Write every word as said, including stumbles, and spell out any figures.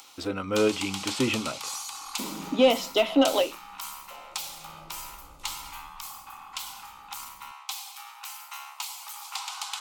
as an emerging decision maker? Yes, definitely.